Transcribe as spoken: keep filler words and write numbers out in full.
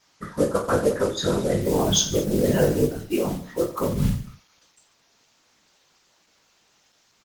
fue capaz de causarle una sobrevivir a la violación, fue como